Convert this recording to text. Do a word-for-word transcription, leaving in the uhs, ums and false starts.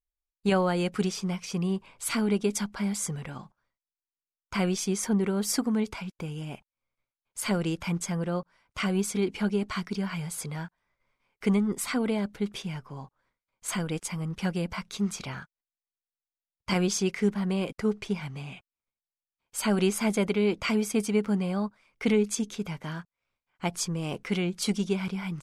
여호와의 부리신 악신이 사울에게 접하였으므로 다윗이 손으로 수금을 탈 때에 사울이 단창으로 다윗을 벽에 박으려 하였으나 그는 사울의 앞을 피하고 사울의 창은 벽에 박힌지라. 다윗이 그 밤에 도피하매 사울이 사자들을 다윗의 집에 보내어 그를 지키다가 아침에 그를 죽이게 하려 한지라.